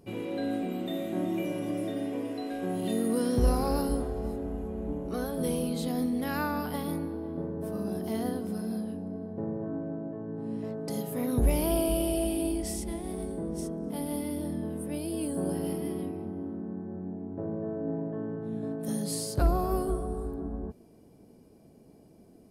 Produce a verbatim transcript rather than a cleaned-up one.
You will love Malaysia now and forever. Different races everywhere. The soul